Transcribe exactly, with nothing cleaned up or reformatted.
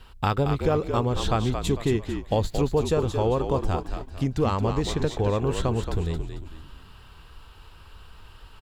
আগামীকাল আমার স্বামীর চোখে অস্ত্রোপচার হওয়ার কথা, কিন্তু আমাদের সেটা করানোর সামর্থ্য নেই।